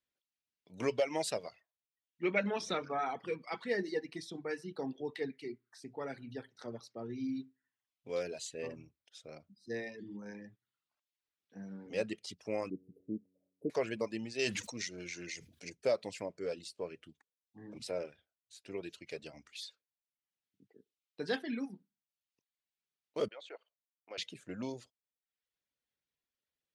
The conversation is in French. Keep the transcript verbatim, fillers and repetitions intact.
Globalement, ça va. Globalement, ça va. Après, après, il y a des questions basiques. En gros, quel, quel, c'est quoi la rivière qui traverse Paris? Ouais, la Seine, tout ça. Seine, ouais. Euh... Mais il y a des petits points, des petits trucs. Quand je vais dans des musées, du coup, je, je, je, je fais attention un peu à l'histoire et tout. Mmh. Comme ça, c'est toujours des trucs à dire en plus. Okay. T'as déjà fait le Louvre? Ouais, bien sûr. Moi, je kiffe le Louvre.